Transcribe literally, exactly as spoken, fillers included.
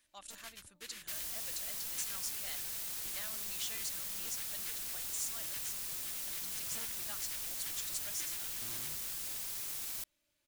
After having forbidden her ever to enter this house again, he now only shows how he is offended by his silence, and it is exactly that, of course, which distresses her.